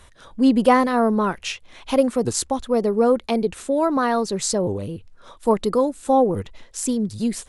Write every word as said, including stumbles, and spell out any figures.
We began our march, heading for the spot where the road ended four miles or so away, for to go forward seemed useless.